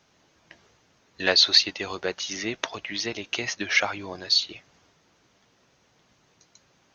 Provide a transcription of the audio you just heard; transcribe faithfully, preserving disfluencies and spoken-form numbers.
La société rebaptisée produisait les caisses de chariots en acier.